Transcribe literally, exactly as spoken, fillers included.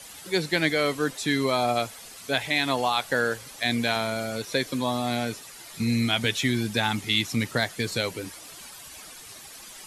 I'm just going to go over to uh, the Hannah locker and uh, say something like, mm, I bet you was a dime piece. Let me crack this open.